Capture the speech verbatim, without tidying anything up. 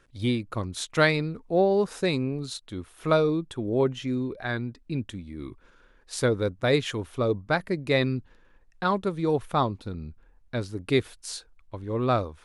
Ye constrain all things to flow towards you and into you, so that they shall flow back again out of your fountain as the gifts of your love.